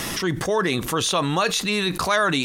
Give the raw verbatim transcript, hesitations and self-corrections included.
reporting for some much-needed clarity